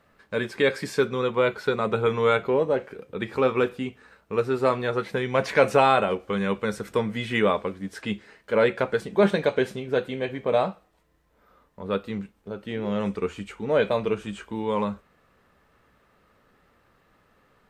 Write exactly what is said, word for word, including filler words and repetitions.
Já vždycky, jak si sednu nebo jak se nadhrnu, jako, tak rychle vletí, leze za mě a začne mi mačkat zára úplně, úplně se v tom vyžívá, pak vždycky krají kapesník. Ukáž ten kapesník zatím, jak vypadá? No zatím, zatím no jenom trošičku, no je tam trošičku, ale...